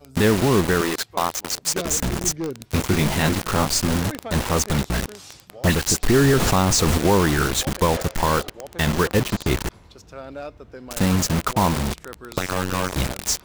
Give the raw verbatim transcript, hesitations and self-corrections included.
There were various classes of citizens, including handicraftsmen and husbandmen, and a superior class of warriors who dwelt apart and were educated. Things in common, like our guardians.